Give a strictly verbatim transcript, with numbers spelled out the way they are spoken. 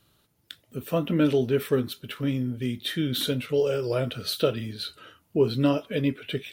The fundamental difference between the two Central Atlanta studies was not any particular